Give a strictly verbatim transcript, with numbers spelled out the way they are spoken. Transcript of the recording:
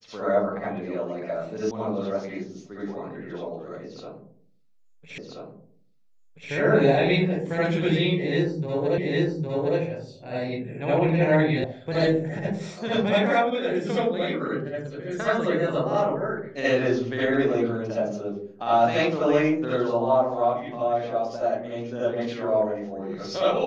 forever kind of feel like uh, this is one of those recipes that's three, four hundred years old, right? So, so. Sure, yeah, I mean, French cuisine is delicious. Is delicious. I no one can argue, but my problem with it is so labor intensive. It sounds like that's a lot of work. It is very labor intensive. Uh, thankfully, there's a lot of raw beef pie shops that make that make sure all ready for you. So